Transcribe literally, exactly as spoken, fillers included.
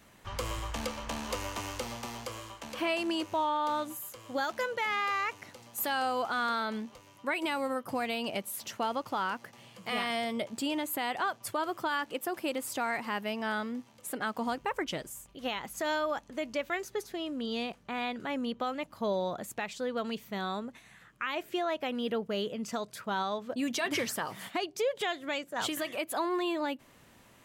Hey, meatballs. Welcome back. So, um, right now we're recording. It's twelve o'clock. And yeah. Dina said, oh, twelve o'clock, it's okay to start having um some alcoholic beverages. Yeah, so the difference between me and my meatball Nicole, especially when we film, I feel like I need to wait until twelve. You judge yourself. I do judge myself. She's like, it's only like